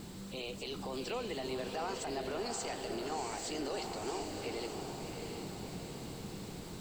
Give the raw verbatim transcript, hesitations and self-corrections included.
Eh, el control de la libertad avanza en la provincia terminó haciendo esto, ¿no? El,